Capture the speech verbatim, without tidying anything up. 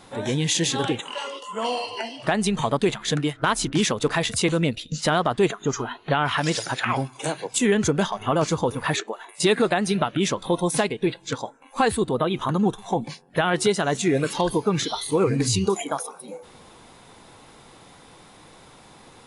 的严严实实的队长。赶紧跑到队长身边，拿起匕首就开始切割面皮，想要把队长救出来。然而还没等他成功，巨人准备好调料之后就开始过来。杰克赶紧把匕首偷偷塞给队长之后，快速躲到一旁的木桶后面。然而接下来巨人的操作更是把所有人的心都提到嗓子眼。